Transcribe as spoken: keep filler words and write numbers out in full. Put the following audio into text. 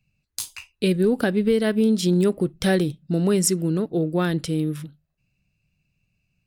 Ebiwuka bibeera bingi nnyo ku ttale mu mwezi guno ogwa Ntenvu.